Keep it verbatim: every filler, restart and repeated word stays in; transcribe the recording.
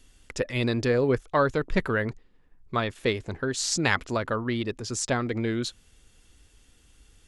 to Annandale with Arthur Pickering. My faith in her snapped like a reed at this astounding news.